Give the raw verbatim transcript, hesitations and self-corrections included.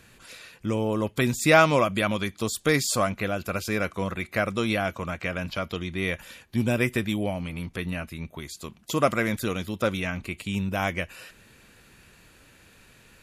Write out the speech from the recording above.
Lo, lo pensiamo, l'abbiamo detto spesso, anche l'altra sera con Riccardo Iacona, che ha lanciato l'idea di una rete di uomini impegnati in questo. Sulla prevenzione, tuttavia, anche chi indaga